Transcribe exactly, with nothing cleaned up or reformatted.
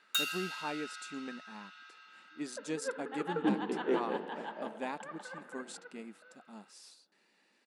Every highest human act is just a giving back to God of that which he first gave to us.